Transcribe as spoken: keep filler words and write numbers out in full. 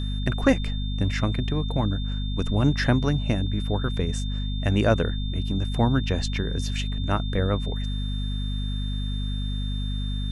and quick, then shrunk into a corner, with one trembling hand before her face, and the other making the former gesture as if she could not bear a voice.